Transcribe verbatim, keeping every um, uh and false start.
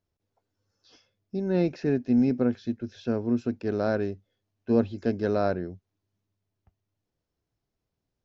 Είναι, ήξερε την ύπαρξη του θησαυρού στο κελάρι του αρχικαγκελάριου